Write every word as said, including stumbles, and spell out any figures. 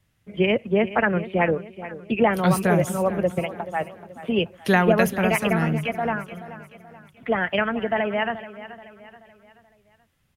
Ja, ja és per anunciar-ho. I clar, no ho vam poder, no ho vam poder fer l'any passat. Sí. Clar, ho t'has esperat una miqueta la... Clar, era una miqueta la idea de...